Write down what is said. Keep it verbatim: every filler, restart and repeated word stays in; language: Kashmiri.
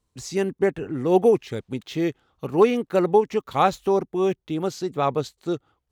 سی یَن پٮ۪ٹھ لوگو چھٲپِمٕتۍ چھِ، روئنگ کلبو چھِ خاص طور پٲٹھۍ ٹیمس سۭتۍ وابستہٕ۔